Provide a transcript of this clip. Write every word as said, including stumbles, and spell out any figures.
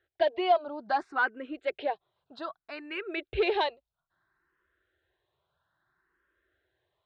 ਕਦੇ ਅਮਰੂਦ ਦਾ ਸਵਾਦ ਨਹੀਂ ਚੱਖਿਆ ਜੋ ਇੰਨੇ ਮਿੱਠੇ ਹਨ।